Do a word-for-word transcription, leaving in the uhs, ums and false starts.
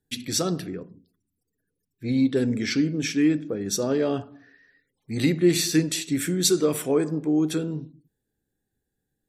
nicht gesandt werden. Wie denn geschrieben steht bei Jesaja: Wie lieblich sind die Füße der Freudenboten,